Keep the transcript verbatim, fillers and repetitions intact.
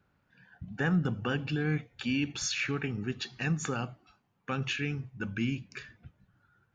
Then the burglar keeps shooting which ends up puncturing the beak.